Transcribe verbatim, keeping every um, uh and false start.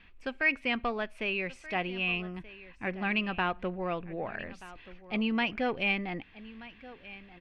So for example, let's say you're so studying example, let's say you're or studying learning about the world wars, the wars and you might go in and, and you might go in and